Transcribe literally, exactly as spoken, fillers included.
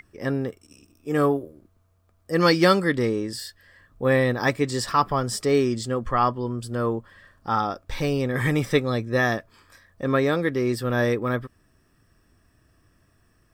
And, you know, in my younger days, when I could just hop on stage, no problems, no uh, pain or anything like that. In my younger days, when I when I